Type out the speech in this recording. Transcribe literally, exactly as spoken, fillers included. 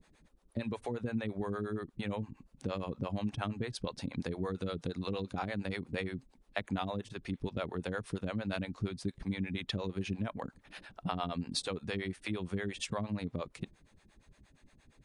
And before then, they were, you know, the the hometown baseball team. They were the, the little guy, and they, they acknowledged the people that were there for them, and that includes the community television network. Um, so they feel very strongly about